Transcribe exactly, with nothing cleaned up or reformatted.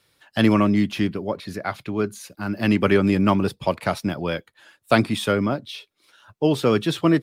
anyone on YouTube that watches it afterwards, and anybody on the Anomalous Podcast Network. Thank you so much. Also, I just wanted